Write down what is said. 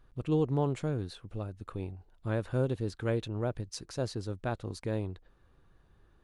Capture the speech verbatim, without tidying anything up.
"But Lord Montrose," replied the queen, "I have heard of his great and rapid successes of battles gained."